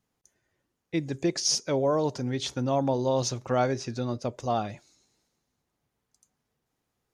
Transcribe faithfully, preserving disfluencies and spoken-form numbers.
It depicts a world in which the normal laws of gravity do not apply.